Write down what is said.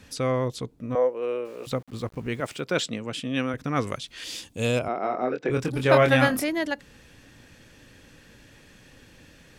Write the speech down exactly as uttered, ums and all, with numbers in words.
co, co no, zapobiegawcze też nie, właśnie nie wiem jak to nazwać, a, ale tego typu działania... Prewencyjne dla...